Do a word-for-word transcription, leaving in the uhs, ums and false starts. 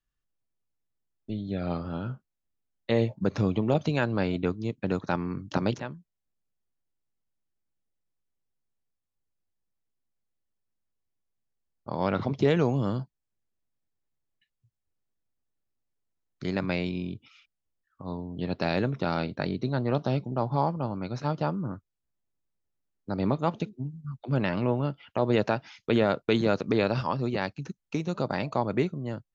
Bây giờ hả? Ê, bình thường trong lớp tiếng Anh mày được như mày được tầm tầm mấy chấm? Ồ, là khống chế luôn hả? Vậy là mày ồ, vậy là tệ lắm trời, tại vì tiếng Anh trong lớp tao thấy cũng đâu khó đâu mà mày có sáu chấm mà. Là mày mất gốc chắc cũng cũng hơi nặng luôn á. Đâu bây giờ ta bây giờ bây giờ bây giờ ta hỏi thử vài kiến thức kiến thức cơ bản coi mày biết không nha.